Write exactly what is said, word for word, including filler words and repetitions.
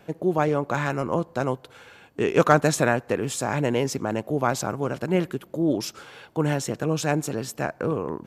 Kuva, jonka hän on ottanut, joka on tässä näyttelyssä, hänen ensimmäinen kuvansa on vuodelta tuhatyhdeksänsataaneljäkymmentäkuusi, kun hän sieltä Los Angelesista